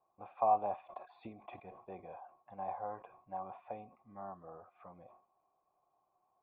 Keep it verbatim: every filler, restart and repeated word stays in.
The far left seemed to get bigger, and I heard now a faint murmur from it.